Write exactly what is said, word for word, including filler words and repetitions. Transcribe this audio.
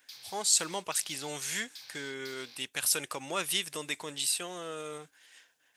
France seulement parce qu'ils ont vu que des personnes comme moi vivent dans des conditions euh,